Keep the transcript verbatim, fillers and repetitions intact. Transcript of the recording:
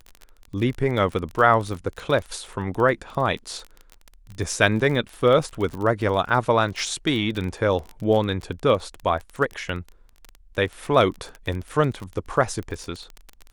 leaping over the brows of the cliffs from great heights, descending at first with regular avalanche speed until, worn into dust by friction, they float in front of the precipices,